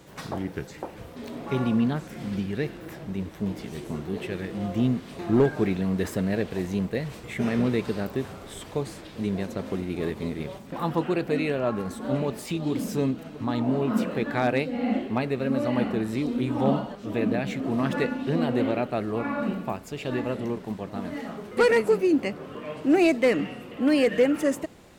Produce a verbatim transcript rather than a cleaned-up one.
mobilității. Eliminat direct din funcții de conducere, din locurile unde să ne reprezinte și mai mult decât atât, scos din viața politică definitiv. Am făcut referire la dâns. În mod sigur sunt mai mulți pe care, mai devreme sau mai târziu, îi vom vedea și cunoaște în adevărata lor față și adevăratul lor comportament. Fără cuvinte, nu e demn, nu e demn să stea